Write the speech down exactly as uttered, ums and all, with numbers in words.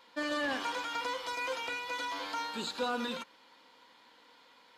Песками